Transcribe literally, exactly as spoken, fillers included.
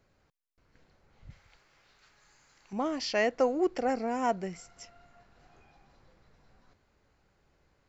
маша это утро радость